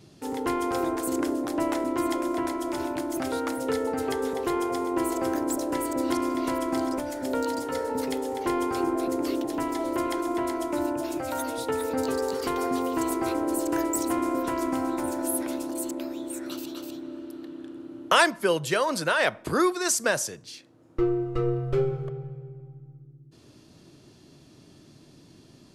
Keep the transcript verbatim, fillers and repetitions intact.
I'm Phil Jones, and I approve this message.